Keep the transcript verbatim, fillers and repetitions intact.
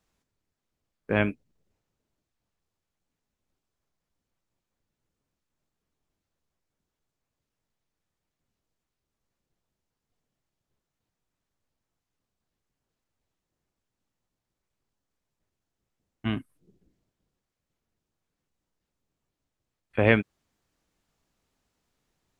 فهمت. مم. فهمت.